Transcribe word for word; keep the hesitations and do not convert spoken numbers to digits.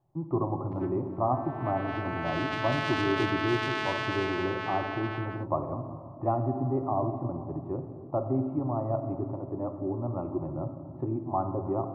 ഈ തുറമുഖങ്ങളിലെ ട്രാഫിക് മാനേജ്മെന്റിനായി വൻതുകയുടെ വിദേശ സോഫ്റ്റ്വെയറുകളെ ആശ്രയിക്കുന്നതിന് പകരം രാജ്യത്തിന്റെ ആവശ്യമനുസരിച്ച് തദ്ദേശീയമായ വികസനത്തിന് ഊന്നൽ നൽകുമെന്ന് ശ്രീ മാണ്ഡവ്യ